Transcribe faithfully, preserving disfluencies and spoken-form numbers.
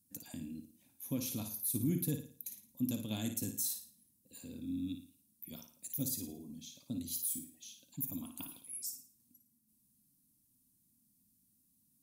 einen Vorschlag zur Güte unterbreitet, ähm, ja, etwas ironisch, aber nicht zynisch. Einfach mal nachlesen.